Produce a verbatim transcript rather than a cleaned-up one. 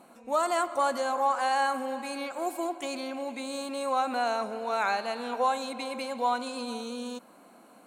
ولقد رآه بالأفق المبين وما هو على الغيب بضنين